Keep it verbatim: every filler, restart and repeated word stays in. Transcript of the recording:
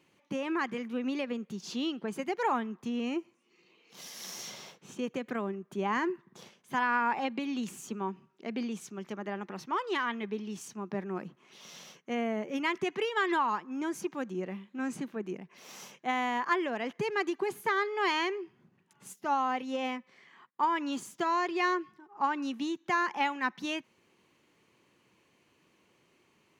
tema del duemilaventicinque. Siete pronti? Siete pronti, eh? Sarà, è bellissimo, è bellissimo il tema dell'anno prossimo. Ogni anno è bellissimo per noi. Eh, in anteprima no, non si può dire, non si può dire. Eh, allora, il tema di quest'anno è storie. Ogni storia, ogni vita è una pietra